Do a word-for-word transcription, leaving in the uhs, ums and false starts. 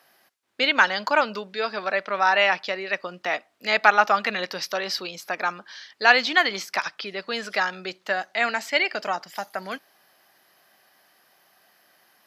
Mi rimane ancora un dubbio che vorrei provare a chiarire con te. Ne hai parlato anche nelle tue storie su Instagram. La regina degli scacchi, The Queen's Gambit, è una serie che ho trovato fatta molto